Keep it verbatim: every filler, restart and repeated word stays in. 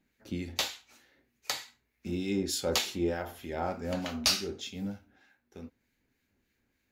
Aqui. Isso aqui é afiado, é uma guilhotina.